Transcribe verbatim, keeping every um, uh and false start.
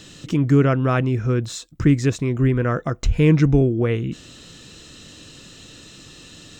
making good on Rodney Hood's pre-existing agreement are, are tangible ways.